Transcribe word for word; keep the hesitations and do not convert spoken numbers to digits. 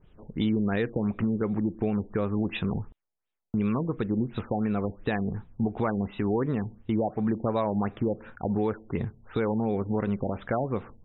и на этом книга будет полностью озвучена. Немного поделиться с вами новостями. Буквально сегодня я опубликовал макет обложки своего нового сборника рассказов,